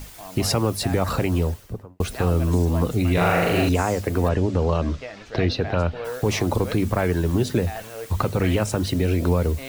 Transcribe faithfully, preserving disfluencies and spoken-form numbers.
и сам от себя охренел. Потому что, ну, я, я это говорю, да ладно. То есть это очень крутые и правильные мысли, которые я сам себе же и говорю.